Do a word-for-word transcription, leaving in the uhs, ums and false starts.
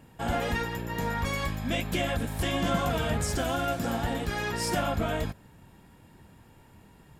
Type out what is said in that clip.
Make everything alright, Starlight, Starlight.